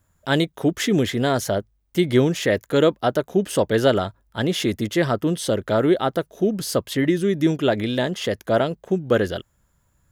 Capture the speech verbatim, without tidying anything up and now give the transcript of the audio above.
आनीक खुबशीं मशिनां आसात, तीं घेवन शेत करप आतां खूब सोंपें जालां आनी शेतीचे हातूंत सरकारूय आतां खूब सबसिडिजूय दिवंक लागिल्ल्यान शेतकारांक खूब बरें जालां.